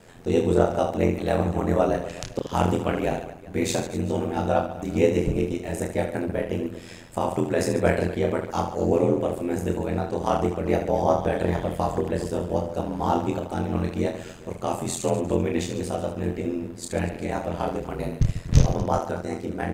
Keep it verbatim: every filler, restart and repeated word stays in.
तो ये गुजरात का प्लेइंग इलेवन होने वाला है। तो हार्दिक पांड्या, बेशक इन दोनों में अगर आप ये देखेंगे कि as a captain batting Faf to Plessis ने बेटर किया, बट आप ओवरऑल परफॉर्मेंस देखोगे ना तो हार्दिक पांड्या बहुत बेटर यहाँ पर फाफ टू प्लेसिस और बहुत कमाल की कप्तानी इन्होंने किया और काफ़ी स्ट्रॉन्ग डोमिनेशन के साथ अपनी टीम स्टैंड किया यहाँ पर हार्दिक पांड्या ने। तो अब हम बात करते हैं कि